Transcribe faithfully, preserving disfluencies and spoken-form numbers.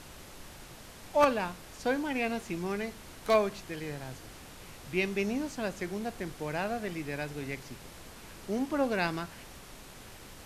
Hola, soy Mariana Simone, coach de liderazgo. Bienvenidos a la segunda temporada de Liderazgo y Éxito, un programa